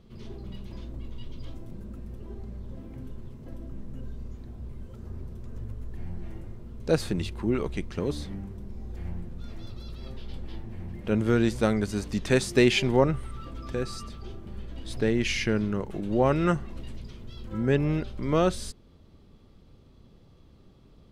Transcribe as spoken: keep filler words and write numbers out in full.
Das finde ich cool. Okay, close. Dann würde ich sagen, das ist die Test Station One. Test Station One. Min muss.